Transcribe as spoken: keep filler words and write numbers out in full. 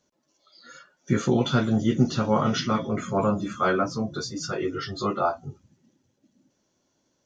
Wir verurteilen jeden Terroranschlag und fordern die Freilassung des israelischen Soldaten.